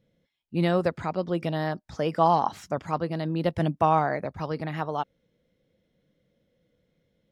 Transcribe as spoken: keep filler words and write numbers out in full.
You know, they're probably going to play golf. They're probably going to meet up in a bar. They're probably going to have a lot